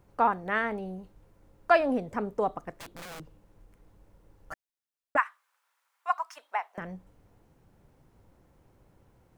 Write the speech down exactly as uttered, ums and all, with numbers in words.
ก่อนหน้านี้ก็ยังเห็นทำตัวปกติดีล่ะว่าก็คิดแบบนั้น